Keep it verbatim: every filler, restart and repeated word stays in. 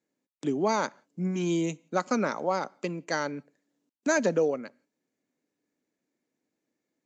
หรือว่ามีลักษณะว่าเป็นการน่าจะโดนอ่ะ